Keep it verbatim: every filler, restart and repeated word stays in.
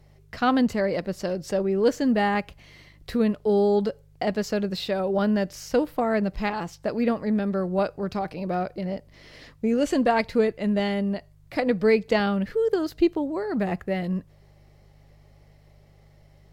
commentary episode. So we listen back to an old episode of the show, one that's so far in the past that we don't remember what we're talking about in it. We listen back to it and then kind of break down who those people were back then.